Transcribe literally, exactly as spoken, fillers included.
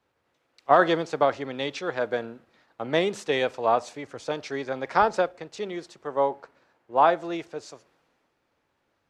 Arguments about human nature have been a mainstay of philosophy for centuries, and the concept continues to provoke lively